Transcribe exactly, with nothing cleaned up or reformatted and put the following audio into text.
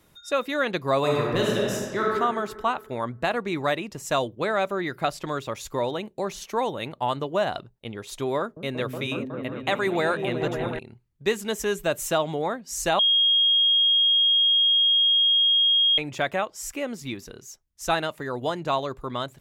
So if you're into growing your business, your commerce platform better be ready to sell wherever your customers are scrolling or strolling on the web, in your store, in their feed, and everywhere in between. Businesses that sell more, sell. Checkout Skims uses. Sign up for your one dollar per month